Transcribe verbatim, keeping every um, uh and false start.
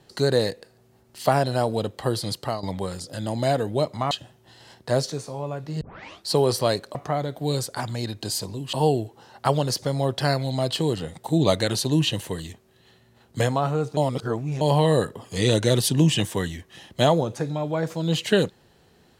good at finding out what a person's problem was. And no matter what my, that's just all I did. So it's like a product was, I made it the solution. Oh, I want to spend more time with my children. Cool, I got a solution for you. Man, my husband on the girl, we all hard. Hey, I got a solution for you. Man, I want to take my wife on this trip.